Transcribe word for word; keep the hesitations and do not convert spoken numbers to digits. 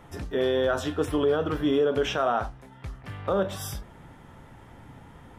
é, as dicas do Leandro Vieira, meu xará. Antes,